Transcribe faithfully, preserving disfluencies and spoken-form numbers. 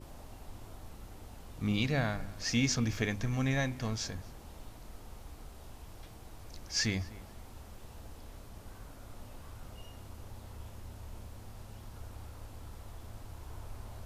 Mira, sí, son diferentes monedas entonces. Sí.